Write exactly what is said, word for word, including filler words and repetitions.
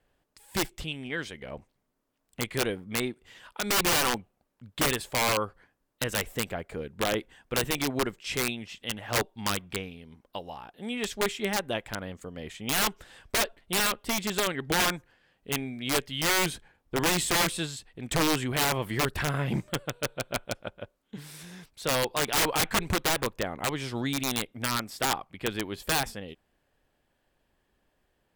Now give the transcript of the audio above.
fifteen years ago. It could have maybe maybe I don't get as far as I think I could, right? But I think it would have changed and helped my game a lot. And you just wish you had that kind of information, you know? But, you know, teach his own. You're born, and you have to use the resources and tools you have of your time. So, like, I, I couldn't put that book down. I was just reading it nonstop because it was fascinating.